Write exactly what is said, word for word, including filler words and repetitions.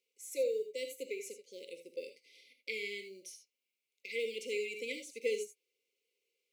So that's the basic plot of the book. And I don't want to tell you anything else because